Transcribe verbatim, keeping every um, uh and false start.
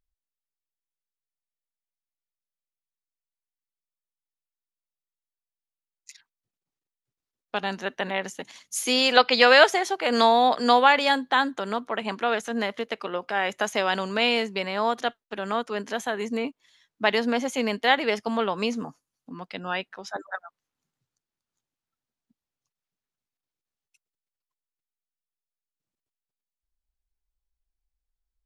Para entretenerse. Sí, lo que yo veo es eso, que no no varían tanto, ¿no? Por ejemplo, a veces Netflix te coloca, esta se va en un mes, viene otra, pero no, tú entras a Disney varios meses sin entrar y ves como lo mismo, como que no hay cosa nueva.